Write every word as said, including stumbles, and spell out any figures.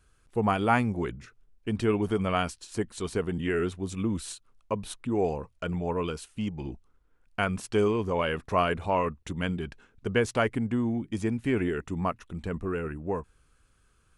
For my language, until within the last six or seven years, was loose, obscure, and more or less feeble. And still, though I have tried hard to mend it, the best I can do is inferior to much contemporary work.